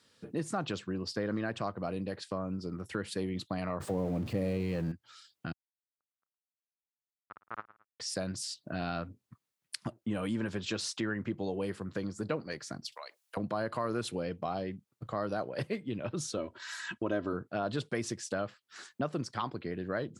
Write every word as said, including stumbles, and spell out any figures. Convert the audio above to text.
It's not just real estate. I mean, I talk about index funds and the thrift savings plan, our four oh one k, and uh, sense, uh, you know, even if it's just steering people away from things that don't make sense, like don't buy a car this way, buy a car that way, you know, so whatever, uh, just basic stuff. Nothing's complicated, right?